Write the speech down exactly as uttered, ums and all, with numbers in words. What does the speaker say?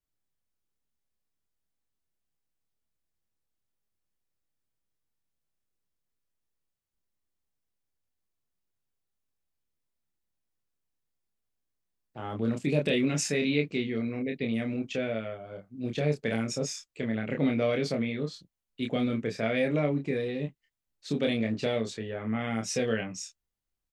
Ah, bueno, fíjate, hay una serie que yo no le tenía mucha, muchas esperanzas, que me la han recomendado varios amigos, y cuando empecé a verla, uy, quedé súper enganchado. Se llama Severance.